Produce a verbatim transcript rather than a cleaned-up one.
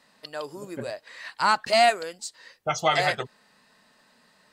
know who we were. Our parents. That's why we uh, had the.